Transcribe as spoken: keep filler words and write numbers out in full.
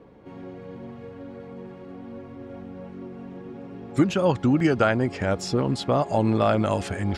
Wünsche auch du dir deine Kerze und zwar online auf eng